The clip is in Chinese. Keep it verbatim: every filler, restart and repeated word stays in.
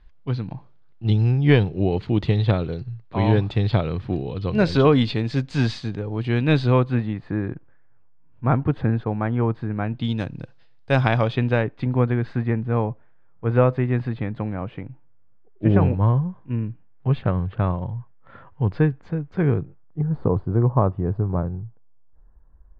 为什么？宁愿我负天下人，不愿天下人负我。这种那时候以前是自私的，我觉得那时候自己是蛮不成熟、蛮幼稚、蛮低能的。但还好，现在经过这个事件之后，我知道这件事情的重要性。就像 我, 我吗？嗯，我想一下哦，哦，这这这个，因为守时这个话题也是蛮